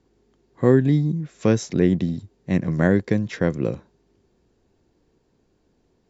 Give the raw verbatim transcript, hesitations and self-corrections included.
Hurley First Lady and American Traveller